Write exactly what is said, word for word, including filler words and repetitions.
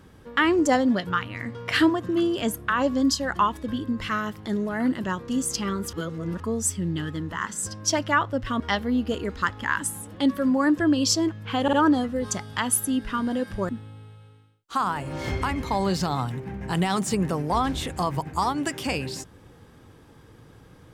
I'm Devin Whitmire. Come with me as I venture off the beaten path and learn about these towns filled with locals who know them best. Check out the Palmetto wherever you get your podcasts. And for more information, head on over to S C Palmetto Port. Hi, I'm Paula Zahn, announcing the launch of On the Case.